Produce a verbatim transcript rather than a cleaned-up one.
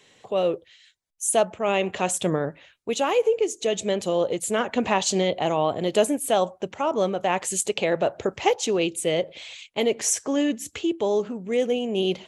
quote, subprime customer, which I think is judgmental. It's not compassionate at all. And it doesn't solve the problem of access to care, but perpetuates it and excludes people who really need